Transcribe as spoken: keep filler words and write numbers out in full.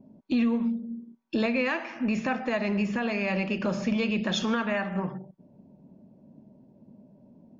Hiru, legeak gizartearen gizalegearekiko zilegitasuna behar du.